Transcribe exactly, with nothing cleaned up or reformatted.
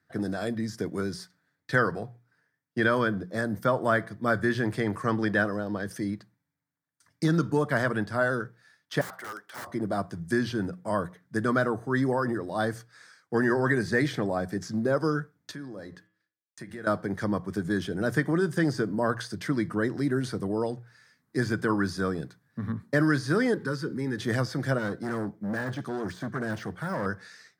in the nineties that was terrible, you know, and, and felt like my vision came crumbling down around my feet. In the book, I have an entire chapter talking about the vision arc, that no matter where you are in your life or in your organizational life, it's never too late to get up and come up with a vision. And I think one of the things that marks the truly great leaders of the world is that they're resilient. Mm-hmm. And resilient doesn't mean that you have some kind of, you know, magical or supernatural power.